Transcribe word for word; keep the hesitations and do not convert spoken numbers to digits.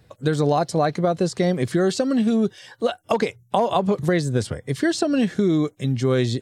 there's a lot to like about this game. If you're someone who, okay, I'll, I'll put, phrase it this way. If you're someone who enjoys